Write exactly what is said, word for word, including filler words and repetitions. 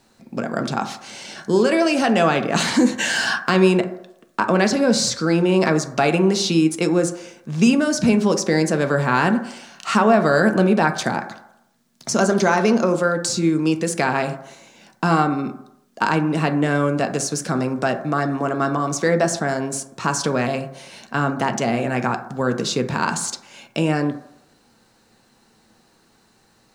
whatever, I'm tough. Literally had no idea. I mean, when I tell you I was screaming, I was biting the sheets. It was the most painful experience I've ever had. However, let me backtrack. So as I'm driving over to meet this guy, um, I had known that this was coming, but my one of my mom's very best friends passed away um, that day, and I got word that she had passed. And